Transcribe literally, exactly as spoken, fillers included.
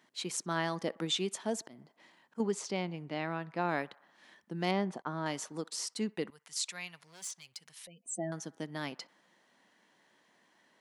She smiled at Brigitte's husband, who was standing there on guard. The man's eyes looked stupid with the strain of listening to the faint sounds of the night.